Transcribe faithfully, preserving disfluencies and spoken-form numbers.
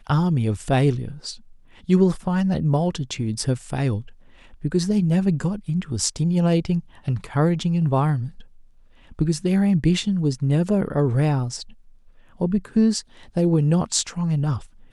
army of failures, you will find that multitudes have failed because they never got into a stimulating, encouraging environment, because their ambition was never aroused, or because they were not strong enough